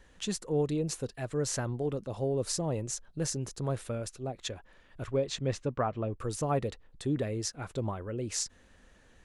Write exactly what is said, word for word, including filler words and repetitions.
largest audience that ever assembled at the Hall of Science listened to my first lecture, at which Mister Bradlow presided, two days after my release.